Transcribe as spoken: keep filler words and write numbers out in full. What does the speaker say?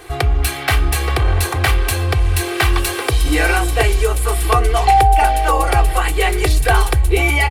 Мне раздается звонок, которого я не ждал, и я